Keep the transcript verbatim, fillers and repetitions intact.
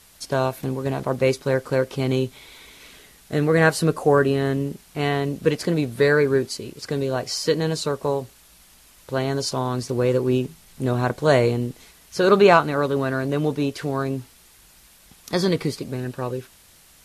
stuff, and we're going to have our bass player, Claire Kinney, and we're going to have some accordion, and but it's going to be very rootsy. It's going to be like sitting in a circle, playing the songs the way that we know how to play. And so it'll be out in the early winter, and then we'll be touring as an acoustic band probably